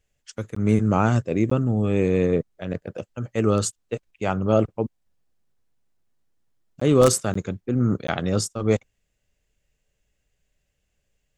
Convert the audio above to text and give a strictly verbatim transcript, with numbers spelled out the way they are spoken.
مش فاكر مين معاها تقريبا، ويعني كانت افلام حلوه يا اسطى، بتحكي عن بقى الحب. ايوه يا اسطى، يعني كان فيلم يعني يا اسطى بيحكي.